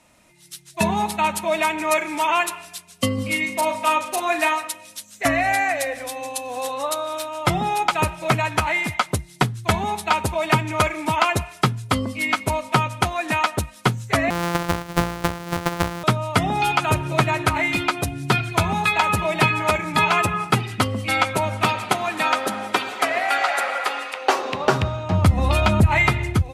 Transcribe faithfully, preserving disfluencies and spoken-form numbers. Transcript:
Coca-Cola normal y Coca-Cola cero. Coca-Cola light, Coca-Cola normal y Coca-Cola cero. Coca-Cola light, Coca-Cola normal y Coca-Cola cero.